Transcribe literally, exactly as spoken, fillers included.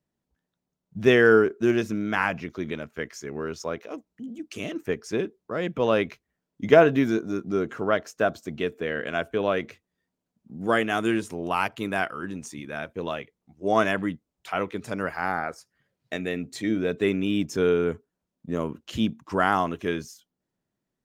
they're they're just magically gonna fix it. Where it's like, oh, you can fix it, right? But like, you got to do the, the the correct steps to get there. And I feel like right now they're just lacking that urgency that I feel like one, every title contender has, and then two, that they need to, you know, keep ground, because